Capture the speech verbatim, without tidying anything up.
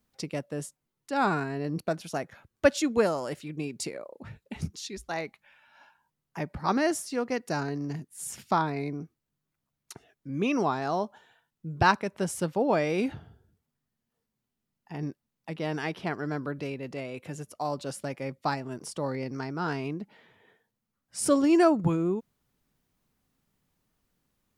to get this done. And Spencer's like, but you will if you need to. And she's like, I promise you'll get done. It's fine. Meanwhile, back at the Savoy, and again, I can't remember day to day because it's all just like a violent story in my mind. Selena Wu